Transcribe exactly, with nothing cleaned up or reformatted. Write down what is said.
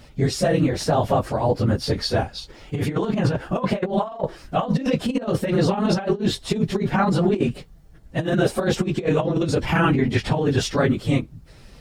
you're setting yourself up for ultimate success. If you're looking at say, okay, well, I'll, I'll do the keto thing as long as I lose two, three pounds a week, and then the first week you only lose a pound, you're just totally destroyed and you can't